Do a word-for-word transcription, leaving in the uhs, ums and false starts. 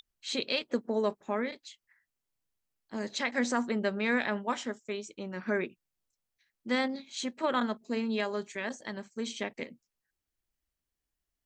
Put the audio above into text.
She ate the bowl of porridge, uh, checked herself in the mirror, and washed her face in a hurry. Then she put on a plain yellow dress and a fleece jacket.